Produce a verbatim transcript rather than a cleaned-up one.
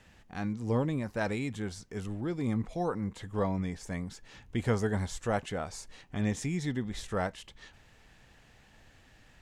And learning at that age is, is really important to grow in these things because they're going to stretch us. And it's easier to be stretched